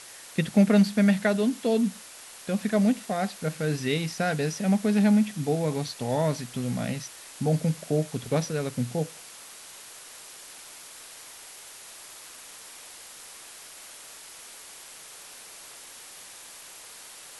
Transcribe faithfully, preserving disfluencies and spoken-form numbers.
que tu compra no supermercado o ano todo. Então fica muito fácil pra fazer, e sabe? Essa é uma coisa realmente boa, gostosa e tudo mais. Bom com coco. Tu gosta dela com coco?